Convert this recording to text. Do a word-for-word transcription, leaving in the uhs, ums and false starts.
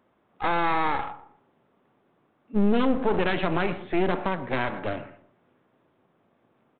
a, não poderá jamais ser apagada.